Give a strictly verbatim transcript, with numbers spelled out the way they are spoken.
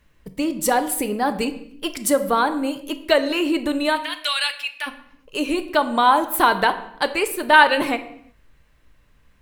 ਅਤੇ ਜਲ ਸੈਨਾ ਦੇ ਇੱਕ ਜਵਾਨ ਨੇ ਇਕੱਲੇ ਹੀ ਦੁਨੀਆ ਦਾ ਦੌਰਾ ਕੀਤਾ। ਇਹ ਕਮਾਲ ਸਾਦਾ ਅਤੇ ਸਧਾਰਨ ਹੈ।